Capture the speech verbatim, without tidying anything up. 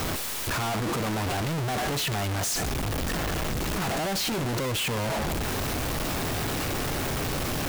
皮袋もダメになってしまいます。新しいブドウ酒を